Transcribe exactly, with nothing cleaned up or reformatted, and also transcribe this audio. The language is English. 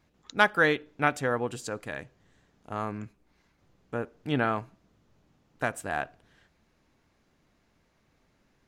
Not great, not terrible, just okay. Um, but, you know, that's that.